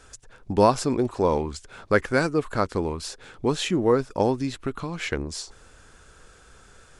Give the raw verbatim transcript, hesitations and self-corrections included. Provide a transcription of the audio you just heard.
blossomed and closed, like that of Catullus, was she worth all these precautions?